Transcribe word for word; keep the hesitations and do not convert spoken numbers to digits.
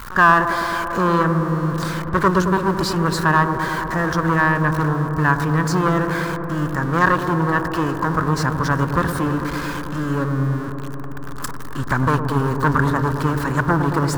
Eh, perquè el dos mil vint-i-cinc els faran, eh, els obligaran a fer un pla financer i també ha recriminat que Compromís ha posat de perfil i, eh, i també que Compromís va dir que faria públic